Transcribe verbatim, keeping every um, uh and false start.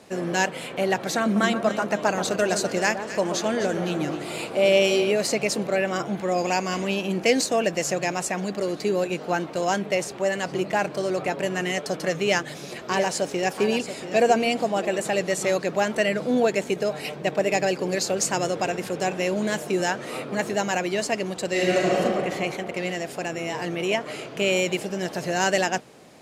redundar en las personas más importantes para nosotros en la sociedad, como son los niños. Eh, yo sé que es un programa, un programa muy intenso, les deseo que además sea muy productivo y cuanto antes puedan aplicar todo lo que aprendan en estos tres días a la sociedad civil, pero también como alcaldesa les deseo que puedan tener un huequecito después de que acabe el Congreso el sábado para disfrutar de una ciudad, una ciudad maravillosa que muchos de ellos lo conocen porque hay gente que viene de fuera de Almería, que disfruten de nuestra ciudad, de la gastronomía.